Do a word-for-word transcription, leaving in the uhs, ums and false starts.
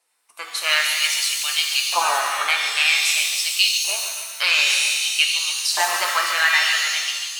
The chef que se supone que como una eminencia y no sé qué, ¿qué? Eh, y que como que solamente puedes llevar ahí con un